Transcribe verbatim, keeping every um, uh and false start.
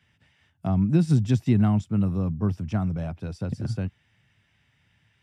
Um, this is just the announcement of the birth of John the Baptist. That's yeah. essentially.